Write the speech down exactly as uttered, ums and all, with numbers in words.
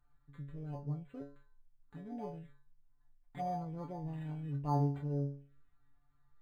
You can pull out one foot and another, and a little long body glue.